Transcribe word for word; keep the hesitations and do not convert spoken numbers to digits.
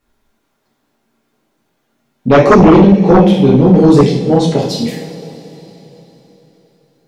La commune compte de nombreux équipements sportifs.